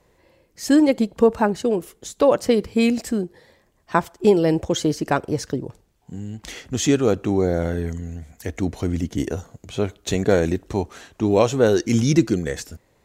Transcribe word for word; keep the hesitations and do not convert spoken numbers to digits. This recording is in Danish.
Siden jeg gik på pension, stort set hele tiden, haft en eller anden proces i gang, jeg skriver. Mm. Nu siger du, at du er, øh, at du er privilegeret. Så tænker jeg lidt på, du har også været elitegymnaste.